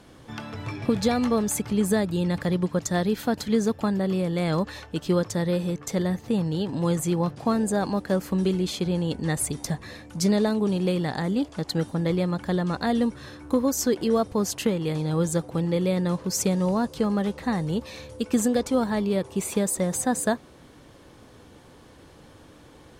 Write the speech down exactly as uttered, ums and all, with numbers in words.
Hujambo msikilizaji na karibu kwa taarifa tulizokuandalia leo, ikiwa tarehe thelathini mwezi wa kwanza mwaka elfu mbili ishirini na sita. Jina langu ni Leila Ali na tumekuandalia makala maalum kuhusu iwapo Australia inaweza kuendelea na uhusiano wake wa Marekani ikizingatiwa hali ya kisiasa ya sasa,